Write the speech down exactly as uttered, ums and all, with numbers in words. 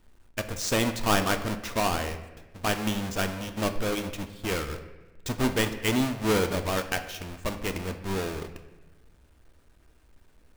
At the same time I contrived, by means I need not go into here, to prevent any word of our action from getting abroad.